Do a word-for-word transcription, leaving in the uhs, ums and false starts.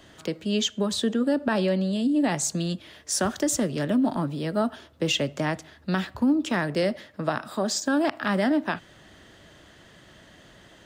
هفته پیش با صدور بیانیه‌ای رسمی ساخت سریال معاویه را به شدت محکوم کرده و خواستار عدم پخش